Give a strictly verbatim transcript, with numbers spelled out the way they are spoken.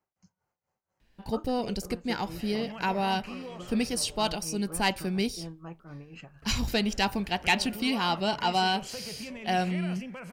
Gruppe und das gibt mir auch viel, aber für mich ist Sport auch so eine Zeit für mich, auch wenn ich davon gerade ganz schön viel habe, aber ähm,